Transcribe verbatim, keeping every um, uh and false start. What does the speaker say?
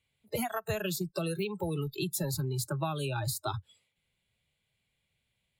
Herra Perry sitten oli rimpuillut itsensä niistä valjaista